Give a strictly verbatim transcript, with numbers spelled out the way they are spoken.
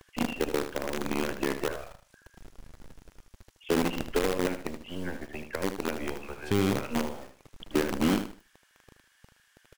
si se vota unidad ya solicitó a la Argentina que se incaute el avión venezolano sí. de allí